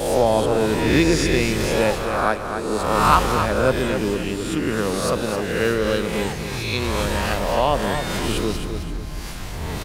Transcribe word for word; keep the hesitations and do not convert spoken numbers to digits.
all the biggest things that I, I was opposite had nothing to do with being a superhero. It was something that was very relatable to anyone that had a father, which was